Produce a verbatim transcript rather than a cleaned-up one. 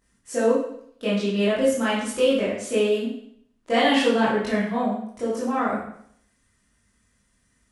So Genji made up his mind to stay there, saying, "Then I shall not return home till tomorrow."